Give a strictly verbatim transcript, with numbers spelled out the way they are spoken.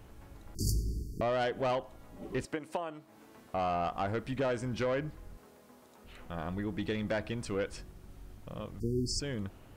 Alright, well, it's been fun. Uh, I hope you guys enjoyed. Uh, and we will be getting back into it uh, very soon.